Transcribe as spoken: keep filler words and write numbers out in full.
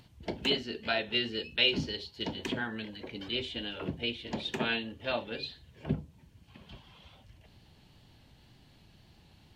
visit-by-visit basis to determine the condition of a patient's spine and pelvis.